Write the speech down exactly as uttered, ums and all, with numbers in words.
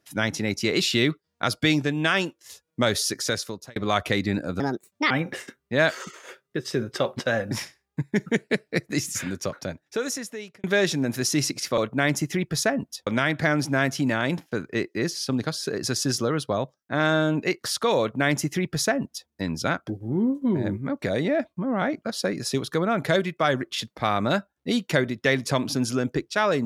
nineteen eighty-eight issue as being the ninth most successful table arcadian of the month. Ninth? Yeah. It's in the top ten. This is in the top ten. So this is the conversion then for the C sixty-four, ninety-three percent. nine pounds ninety-nine for it is. Somebody costs it's a sizzler as well. And it scored ninety-three percent in Zap. Um, okay, yeah. All right. Let's see, let's see what's going on. Coded by Richard Palmer. He coded Daley Thompson's Olympic Challenge.